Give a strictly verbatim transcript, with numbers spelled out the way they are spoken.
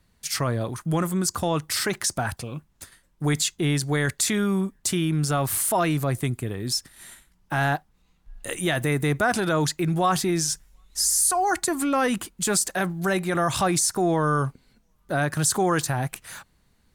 to try out. One of them is called Tricks Battle, which is where two teams of five, I think it is, uh, yeah, they, they battle it out in what is sort of like just a regular high score uh, kind of score attack.